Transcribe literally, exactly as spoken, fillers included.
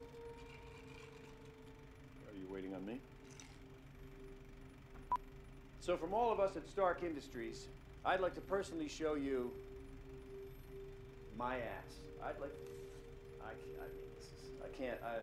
Are you waiting on me? So from all of us at Stark Industries, I'd like to personally show you my ass. I'd like, I, I mean, this is, I can't, I...